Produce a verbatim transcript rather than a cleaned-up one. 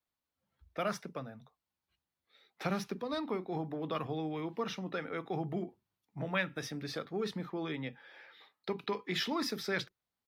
Тарас Степаненко. Тарас Степаненко, у якого був удар головою у першому таймі, у якого був момент на сімдесят восьмій хвилині. Тобто йшлося все ж